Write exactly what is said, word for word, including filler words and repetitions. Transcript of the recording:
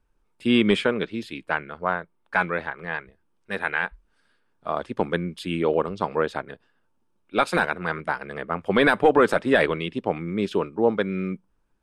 ที่มิชชั่นกับที่สีตันนะว่าการบริหารงานเนี่ยในฐานะเอ่อที่ผมเป็น ซี อี โอ ทั้งสองบริษัทเนี่ยลักษณะการทำงานมันต่างกันยังไงบ้างผมไม่นับพวกบริษัทที่ใหญ่กว่านี้ที่ผมมีส่วนร่วมเป็น